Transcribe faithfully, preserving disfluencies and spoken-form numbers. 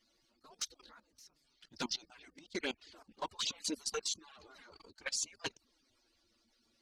Ну, что нравится. Это уже на любителя, но получается достаточно красиво.